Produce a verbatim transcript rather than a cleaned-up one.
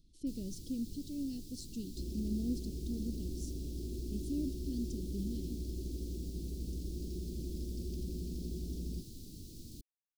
Figures came pattering up the street in the moist October dusk. A third panted behind.